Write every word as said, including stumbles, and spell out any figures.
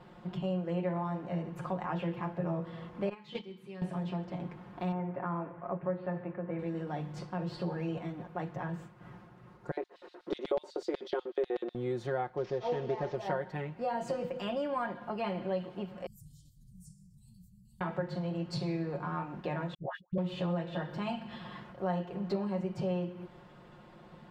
came later on, it's called Azure Capital. They actually did see us on Shark Tank and um, approached us because they really liked our story and liked us. Great. Did you also see a jump in user acquisition oh, yeah, because of yeah. Shark Tank? Yeah, so if anyone, again, like if it's an opportunity to um, get on a show like Shark Tank, like don't hesitate.